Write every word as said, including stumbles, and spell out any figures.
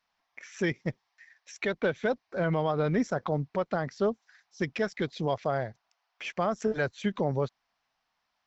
C'est ce que tu as fait à un moment donné, ça compte pas tant que ça. C'est qu'est-ce que tu vas faire. Puis je pense que c'est là-dessus qu'on va